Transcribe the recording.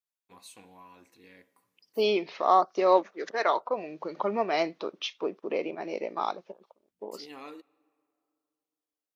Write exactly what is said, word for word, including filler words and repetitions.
ma sono altri, ecco. Sì, infatti, ovvio, però comunque in quel momento ci puoi pure rimanere male per alcune Sì, cose. no,